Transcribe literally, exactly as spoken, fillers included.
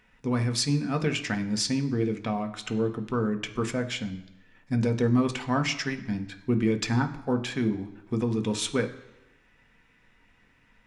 though I have seen others train the same breed of dogs to work a bird to perfection, and that their most harsh treatment would be a tap or two with a little swip.